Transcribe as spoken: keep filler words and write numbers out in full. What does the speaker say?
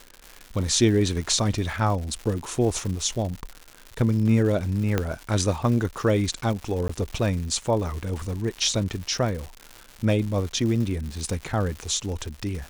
when a series of excited howls broke forth from the swamp, coming nearer and nearer as the hunger-crazed outlaw of the plains followed over the rich-scented trail made by the two Indians as they carried the slaughtered deer.